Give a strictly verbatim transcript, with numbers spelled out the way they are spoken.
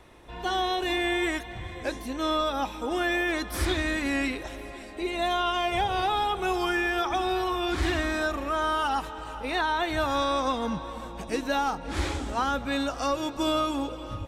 طريق تنوح وتصيح يا يوم ويعود الراح يا يوم إذا غاب الأبو